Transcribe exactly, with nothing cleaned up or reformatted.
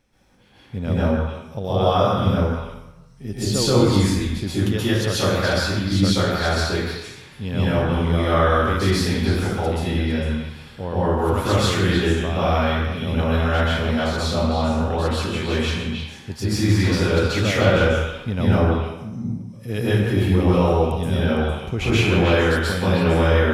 You know, you know a lot, a lot you know, it's, it's so, so easy to, to get, get sarcastic, to be sarcastic, you know, you know when we are facing difficulty and or, or we're frustrated by, you know, an interaction we have with someone or a situation. It's, it's easy to, to try to, you know, you know if, if you will, you know, push it away or explain it away or